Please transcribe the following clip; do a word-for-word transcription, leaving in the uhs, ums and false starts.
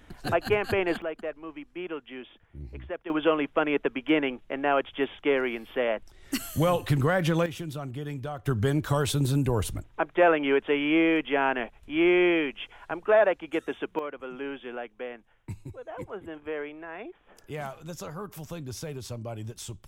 My campaign is like that movie Beetlejuice, except it was only funny at the beginning, and now it's just scary and sad. Well, congratulations on getting Doctor Ben Carson's endorsement. I'm telling you, it's a huge honor. Huge. I'm glad I could get the support of a loser like Ben. Well, that wasn't very nice. Yeah, that's a hurtful thing to say to somebody that supports